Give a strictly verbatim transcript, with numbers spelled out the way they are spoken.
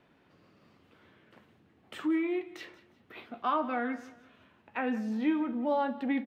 Treat others as you would want to be